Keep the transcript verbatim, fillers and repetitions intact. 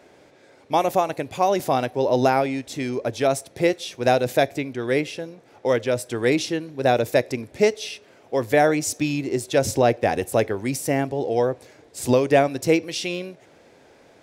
Monophonic and polyphonic will allow you to adjust pitch without affecting duration, or adjust duration without affecting pitch, or vary speed is just like that. It's like a resample, or slow down the tape machine,